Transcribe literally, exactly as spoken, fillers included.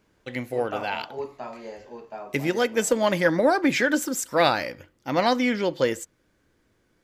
Looking forward to that. If you like this and want to hear more, be sure to subscribe. I'm on all the usual places.